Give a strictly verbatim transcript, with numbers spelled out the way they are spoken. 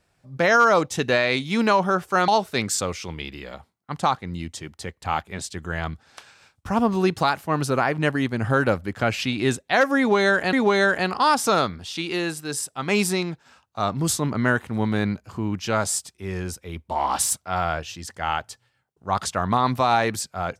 Barrow today, you know her from all things social media. I'm talking YouTube, TikTok, Instagram, probably platforms that I've never even heard of because she is everywhere and everywhere and awesome. She is this amazing uh, Muslim American woman who just is a boss. Uh, she's got rockstar mom vibes. Uh,